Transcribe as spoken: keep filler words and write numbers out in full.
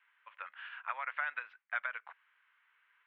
of them. And what I found is about a